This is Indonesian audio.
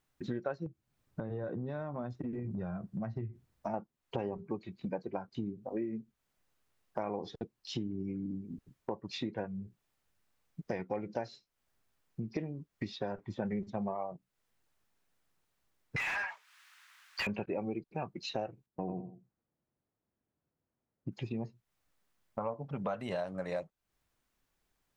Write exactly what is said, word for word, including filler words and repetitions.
cerita sih kayaknya masih ya masih ada yang perlu ditingkatin lagi. Tapi kalau segi produksi dan apa ya, kualitas mungkin bisa disandingin sama yang dari Amerika, Pixar. Oh, itu sih mas. Kalau aku pribadi ya ngelihat